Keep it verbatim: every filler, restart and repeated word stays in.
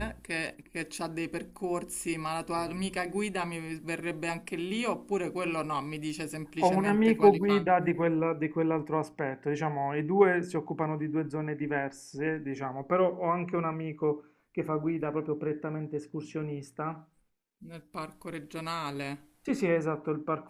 che, che ha dei percorsi, ma la tua amica guida mi verrebbe anche lì oppure quello no, mi dice Ho un semplicemente amico quali guida fanno. di quel- di quell'altro aspetto, diciamo, i due si occupano di due zone diverse, diciamo, però ho anche un amico che fa guida proprio prettamente escursionista. Nel parco regionale. Sì, sì, esatto, il parco